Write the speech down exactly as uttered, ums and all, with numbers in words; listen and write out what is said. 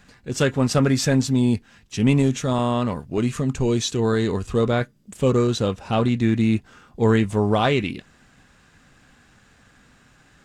It's like when somebody sends me Jimmy Neutron or Woody from Toy Story or throwback photos of Howdy Doody or a variety